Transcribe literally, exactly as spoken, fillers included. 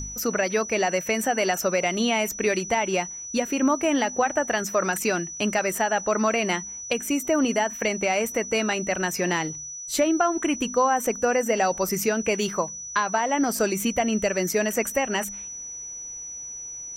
Subrayó que la defensa de la soberanía es prioritaria y afirmó que en la Cuarta Transformación, encabezada por Morena, existe unidad frente a este tema internacional. Sheinbaum criticó a sectores de la oposición que dijo, avalan o solicitan intervenciones externas